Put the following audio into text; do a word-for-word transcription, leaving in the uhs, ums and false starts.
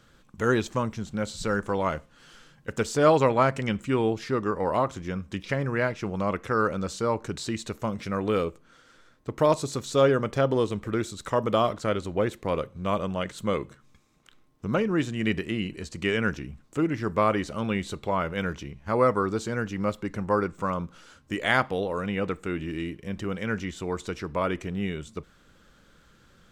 Various functions necessary for life. If the cells are lacking in fuel, sugar, or oxygen, the chain reaction will not occur and the cell could cease to function or live. The process of cellular metabolism produces carbon dioxide as a waste product, not unlike smoke. The main reason you need to eat is to get energy. Food is your body's only supply of energy. However, this energy must be converted from the apple or any other food you eat into an energy source that your body can use. The